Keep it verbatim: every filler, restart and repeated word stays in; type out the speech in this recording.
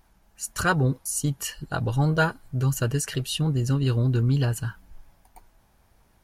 Strabon cite la Branda dans sa description des environs de Mylasa.